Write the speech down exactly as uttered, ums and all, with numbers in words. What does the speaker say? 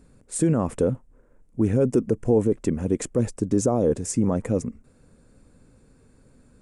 Soon after, we heard that the poor victim had expressed a desire to see my cousin.